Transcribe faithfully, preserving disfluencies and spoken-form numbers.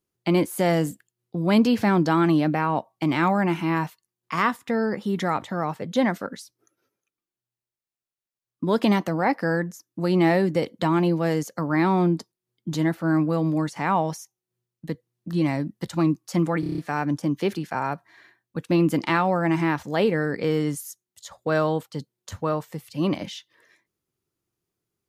And it says, Wendy found Donnie about an hour and a half after he dropped her off at Jennifer's. Looking at the records, we know that Donnie was around Jennifer and Will Moore's house, but you know, between ten forty-five and ten fifty-five, which means an hour and a half later is twelve to twelve fifteen-ish.